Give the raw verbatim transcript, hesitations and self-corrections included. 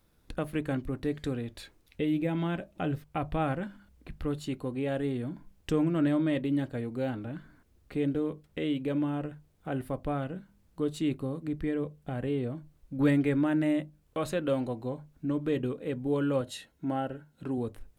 African Protectorate. E higa mar apar prochiko gi ariyo, tong'no ne omedi nyaka Uganda, kendo e higa mar aluf apar gochiko gi piero ariyo, gwenge mane osedongo go nobedo e bwo loch mar ruoth.